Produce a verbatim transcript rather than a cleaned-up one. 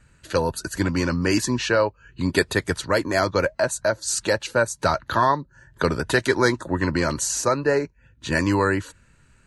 Phillips. It's going to be an amazing show. You can get tickets right now. Go to s f sketch fest dot com. Go to the ticket link. We're going to be on Sunday, January